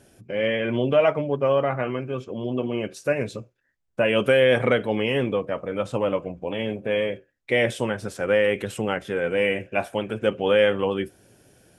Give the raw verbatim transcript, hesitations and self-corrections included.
Eh, el mundo de la computadora realmente es un mundo muy extenso. O sea, yo te recomiendo que aprendas sobre los componentes, qué es un S S D, qué es un H D D, las fuentes de poder, los